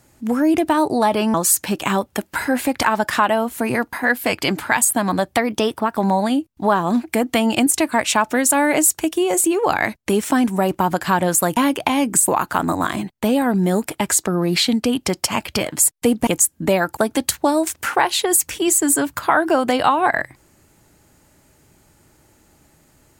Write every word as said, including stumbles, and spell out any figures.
Worried about letting else pick out the perfect avocado for your perfect impress them on the third date guacamole? Well, good thing Instacart shoppers are as picky as you are. They find ripe avocados like egg eggs guac on the line. They are milk expiration date detectives. They bet it's there like the twelve precious pieces of cargo they are.